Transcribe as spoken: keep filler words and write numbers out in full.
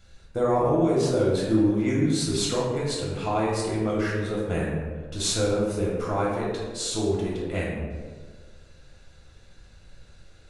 There are always those who will use the strongest and highest emotions of men to serve their private, sordid ends.